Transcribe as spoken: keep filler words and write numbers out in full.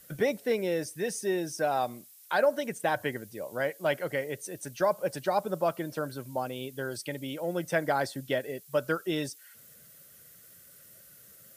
The big thing is this is um, I don't think it's that big of a deal, right? Like, okay, it's it's a drop, it's a drop in the bucket in terms of money. There's going to be only ten guys who get it, but there is